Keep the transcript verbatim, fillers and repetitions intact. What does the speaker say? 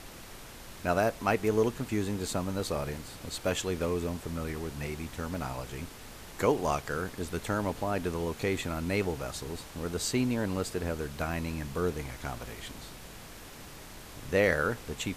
Now that might be a little confusing to some in this audience, especially those unfamiliar with Navy terminology. Goat locker is the term applied to the location on naval vessels where the senior enlisted have their dining and berthing accommodations. There, the chief